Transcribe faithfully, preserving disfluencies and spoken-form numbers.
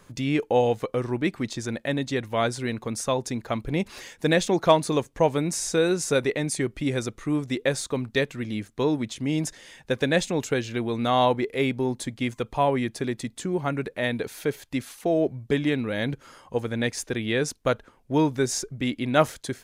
D of Rubik, which is an energy advisory and consulting company. The National Council of Provinces, uh, the N C O P, has approved the Eskom debt relief bill, which means that the National Treasury will now be able to give the power utility two hundred fifty-four billion rand over the next three years. But will this be enough to